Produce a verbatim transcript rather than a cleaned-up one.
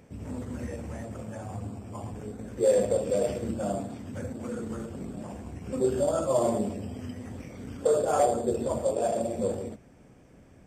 Yeah, but that's three times. There was one, um, first album, this song for Latin, you know.